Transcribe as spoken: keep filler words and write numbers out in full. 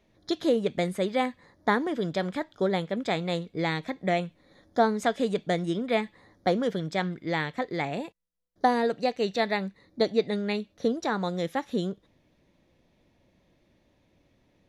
Trước khi dịch bệnh xảy ra, tám mươi phần trăm khách của làng cắm trại này là khách đoàn. Còn sau khi dịch bệnh diễn ra, bảy mươi phần trăm là khách lẻ. Bà Lục Gia Kỳ cho rằng đợt dịch lần này khiến cho mọi người phát hiện